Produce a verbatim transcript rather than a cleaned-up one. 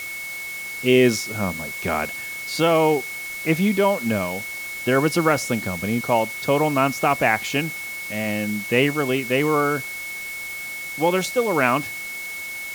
is, oh my God. So if you don't know, there was a wrestling company called Total Nonstop Action, and they really, they were, well, they're still around.